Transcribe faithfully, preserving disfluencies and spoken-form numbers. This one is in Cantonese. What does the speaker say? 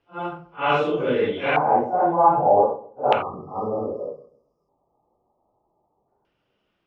啊，阿叔佢哋而家喺西灣河站啱啱嚟到。